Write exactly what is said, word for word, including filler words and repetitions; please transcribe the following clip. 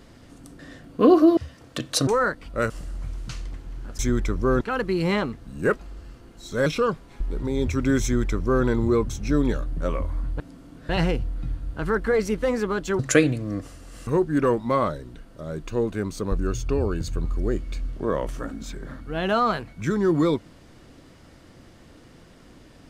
Woohoo! Did some work. Uh, that's you to Vernon. Gotta be him. Yep. Sasha, let me introduce you to Vernon Wilkes Junior Hello. Hey, I've heard crazy things about your training. I hope you don't mind. I told him some of your stories from Kuwait. We're all friends here. Right on. Junior Wilkes